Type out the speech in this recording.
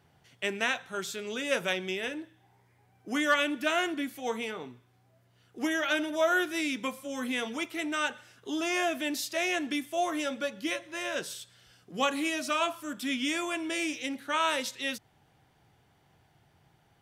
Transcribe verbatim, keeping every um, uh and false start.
and that person live. Amen? We are undone before Him. We're unworthy before Him. We cannot live and stand before Him. But get this, what He has offered to you and me in Christ is